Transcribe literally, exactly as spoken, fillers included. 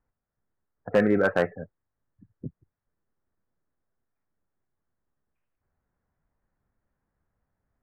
هتعمل ايه بقى ساعتها؟